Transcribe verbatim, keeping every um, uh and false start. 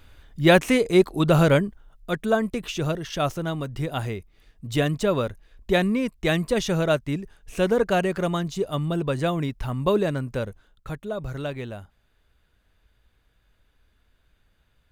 याचे एक उदाहरण अटलांटिक शहर शासनामध्ये आहे, ज्यांच्यावर त्यांनी त्यांच्या शहरातील सदर कार्यक्रमांची अंमलबजावणी थांबवल्यानंतर खटला भरला गेला.